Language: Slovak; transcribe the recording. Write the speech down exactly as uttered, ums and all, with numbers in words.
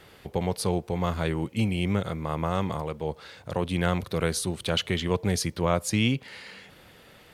Pomocou pomáhajú iným mamám alebo rodinám, ktoré sú v ťažkej životnej situácii.